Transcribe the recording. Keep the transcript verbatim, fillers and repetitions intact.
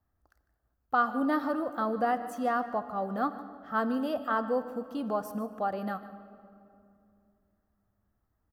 पाहुनाहरू आउँदा चिया पकाउन हामीले आगो फुकिबस्नु परेन।